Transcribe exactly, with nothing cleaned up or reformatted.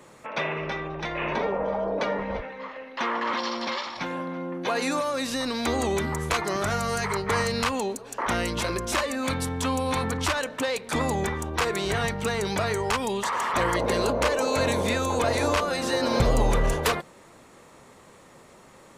Why you always in the mood? Fuck around like I'm brand new. I ain't tryna tell you what to do, but try to play it cool. Baby, I ain't playing by your rules. Everything look better with a view. Why you always in the mood?